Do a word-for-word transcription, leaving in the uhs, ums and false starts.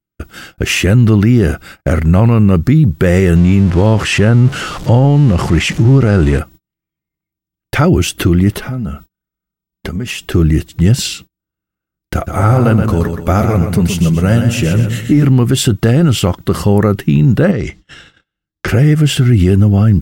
A chandelier er nonnen na bí bé an yin dwach shen on a chris oer elia. Towers tuliet hanna. Ta mish tuliet njes. Ta alen kor barantons na mren shen ir me visse deines och de chorad hien day. Kreves er yin a wine